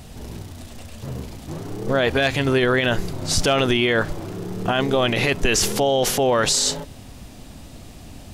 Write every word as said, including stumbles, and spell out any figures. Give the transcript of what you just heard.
Right, back into the arena. Stun of the year. I'm going to hit this full force.